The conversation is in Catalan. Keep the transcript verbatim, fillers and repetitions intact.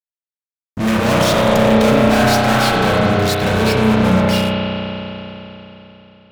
Llavors, el territori va estar sota administradors mormons.